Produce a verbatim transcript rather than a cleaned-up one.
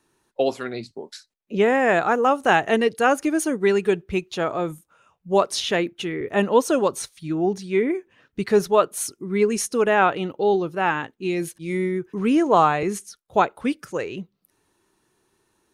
all through Nice books. Yeah, I love that. And it does give us a really good picture of what's shaped you and also what's fueled you, because what's really stood out in all of that is you realized quite quickly